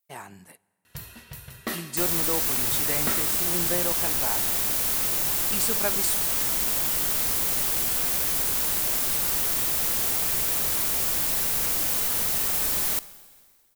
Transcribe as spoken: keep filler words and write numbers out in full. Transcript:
e ande. Il giorno dopo l'incidente fu un vero calvario. I sopravvissuti